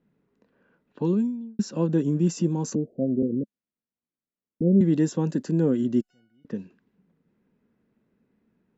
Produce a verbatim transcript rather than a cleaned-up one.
Following news of the invasive mussel from the many readers wanted to know if they can be eaten.